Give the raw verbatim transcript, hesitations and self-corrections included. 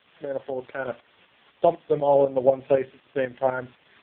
manifold kind of dumps them all into one place at the same time.